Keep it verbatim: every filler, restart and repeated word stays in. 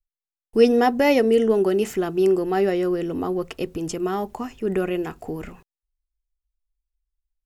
Winy mabeyo miluongo ni flamingo maywayo welo mawuok e pinje maoko yudore Nakuru.